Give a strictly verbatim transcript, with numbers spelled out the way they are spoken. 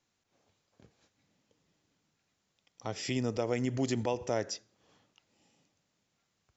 афина давай не будем болтать